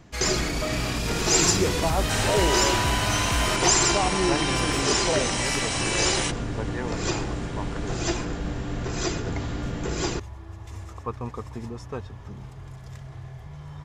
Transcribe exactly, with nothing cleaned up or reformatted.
Is he a bug? Oh! Some into the planes. Потом как-то их достать оттуда.